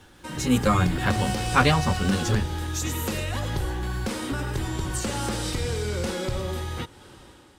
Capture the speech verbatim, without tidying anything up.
พิธีกรครับผมพาที่ห้องสองศูนย์หนึ่งใช่ไหม